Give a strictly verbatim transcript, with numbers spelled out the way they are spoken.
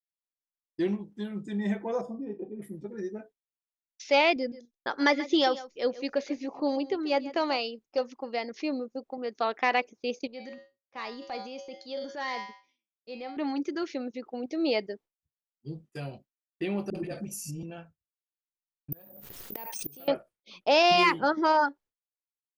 Eu não, eu não tenho nem recordação direita daquele filme, tu acredita? Sério? Não, mas assim, eu, eu fico assim, fico com muito medo também. Porque eu fico vendo o filme, eu fico com medo. Falo, caraca, se esse vidro cair, faz isso, aquilo, sabe? Eu lembro muito do filme, eu fico com muito medo. Então, tem uma também da piscina, né? Da Que o piscina. cara. É, Que aham.